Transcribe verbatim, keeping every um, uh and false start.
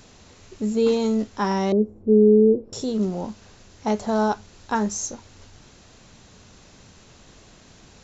Then I see him at once.